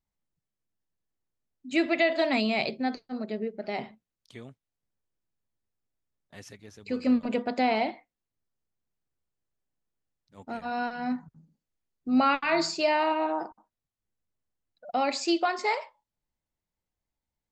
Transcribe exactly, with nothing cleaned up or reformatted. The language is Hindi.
जुपिटर तो नहीं है, इतना तो मुझे भी पता है। क्यों? ऐसे कैसे बोल क्योंकि रहे हो? मुझे पता है। ओके। आ, मार्स या और सी कौन सा है?